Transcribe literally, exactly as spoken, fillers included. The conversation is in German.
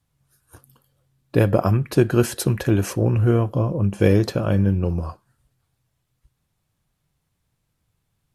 Der Beamte griff zum Telefonhörer und wählte eine Nummer.